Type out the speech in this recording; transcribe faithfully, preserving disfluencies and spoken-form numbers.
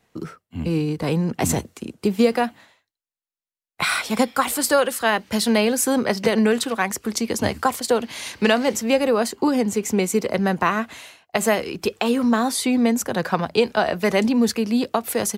ud mm. øh, derinde. Altså, det, det virker... Jeg kan godt forstå det fra personalets side, altså der nul-tolerance-politik og sådan noget, jeg kan godt forstå det, men omvendt så virker det jo også uhensigtsmæssigt, at man bare... Altså, det er jo meget syge mennesker, der kommer ind, og hvordan de måske lige opfører sig